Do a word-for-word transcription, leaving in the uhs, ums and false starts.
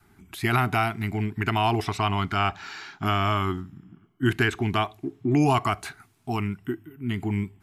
siellähän tämä, niin kuin, mitä mä alussa sanoin, tämä ö, yhteiskuntaluokat on niin kuin